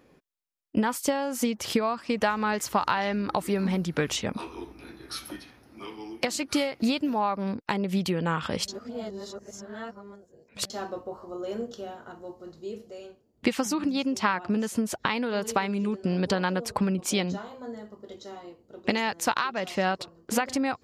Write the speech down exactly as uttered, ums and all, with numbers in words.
Nastja sieht Georgi damals vor allem auf ihrem Handybildschirm. Er schickt ihr jeden Morgen eine Videonachricht. Wir versuchen jeden Tag mindestens ein oder zwei Minuten miteinander zu kommunizieren. Wenn er zur Arbeit fährt, sagt er mir